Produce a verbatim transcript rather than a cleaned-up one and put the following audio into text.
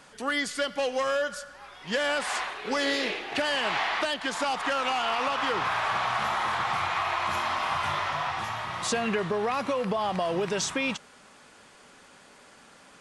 Three simple words, yes, we can. Thank you, South Carolina. I love you. Senator Barack Obama with a speech